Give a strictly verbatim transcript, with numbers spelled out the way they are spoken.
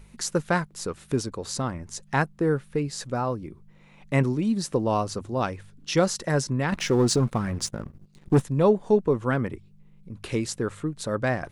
takes the facts of physical science at their face value and leaves the laws of life just as naturalism finds them, with no hope of remedy in case their fruits are bad.